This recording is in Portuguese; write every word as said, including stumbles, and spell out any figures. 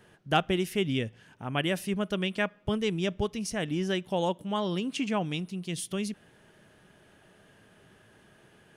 da periferia. A Maria afirma também que a pandemia potencializa e coloca uma lente de aumento em questões